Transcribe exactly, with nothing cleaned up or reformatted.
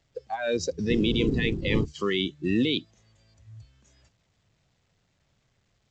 as the medium tank M three Leap.